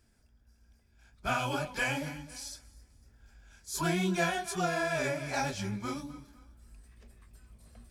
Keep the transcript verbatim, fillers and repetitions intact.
Power dance, swing and sway as you move.